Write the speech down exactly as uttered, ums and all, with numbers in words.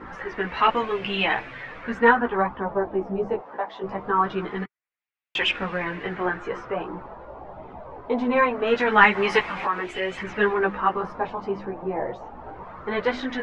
has been Pablo Munguia, who's now the director of Berkeley's Music, Production, Technology, and Research program in Valencia, Spain. Engineering major live music performances has been one of Pablo's specialties for years. In addition to